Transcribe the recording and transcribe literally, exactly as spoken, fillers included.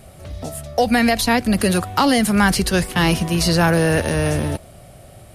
Of op mijn website. En dan kunnen ze ook alle informatie terugkrijgen die ze zouden uh,